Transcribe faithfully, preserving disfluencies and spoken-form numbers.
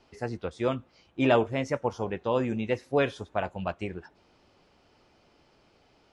esta situación y la urgencia por sobre todo de unir esfuerzos para combatirla.